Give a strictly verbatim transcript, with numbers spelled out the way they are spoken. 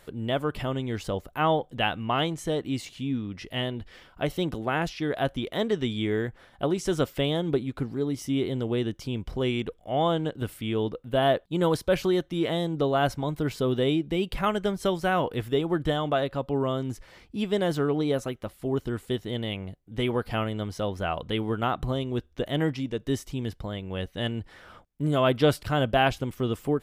never counting yourself out. That mindset is huge. And I think last year at the end of the year, at least as a fan, but you could really see it in the way the team played on the field, that, you know, especially at the end, the last month or so, they they counted themselves out. If they were down by a couple runs, even as early as like the fourth or fifth inning, they were counting themselves out. They were not playing with the energy that this team is playing with. And you know, I just kind of bashed them for the